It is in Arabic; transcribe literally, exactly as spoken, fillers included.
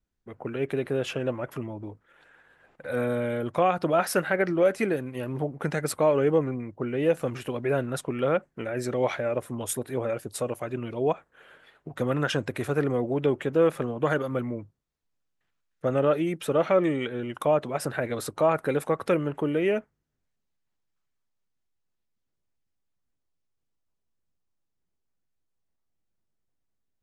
الكلية كده كده شايلة معاك في الموضوع. آه، القاعة هتبقى أحسن حاجة دلوقتي، لأن يعني ممكن تحجز قاعة قريبة من الكلية، فمش هتبقى بعيدة عن الناس كلها. اللي عايز يروح هيعرف المواصلات إيه وهيعرف يتصرف عادي إنه يروح. وكمان عشان التكييفات اللي موجودة وكده، فالموضوع هيبقى ملموم. فأنا رأيي بصراحة ال- القاعة تبقى أحسن حاجة، بس القاعة هتكلفك أكتر من الكلية.